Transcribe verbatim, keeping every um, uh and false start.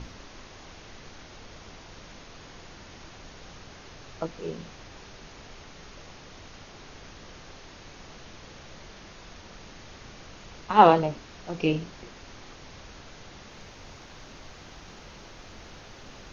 Okay. Ah, vale. Ok.